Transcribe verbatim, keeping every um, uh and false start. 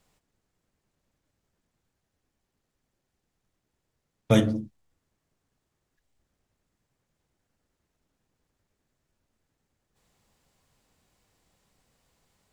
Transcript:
Pode,